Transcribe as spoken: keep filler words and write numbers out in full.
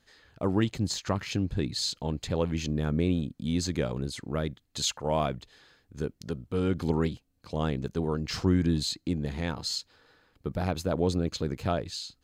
a reconstruction piece on television now many years ago, and as Ray described, the, the burglary claim that there were intruders in the house. But perhaps that wasn't actually the case.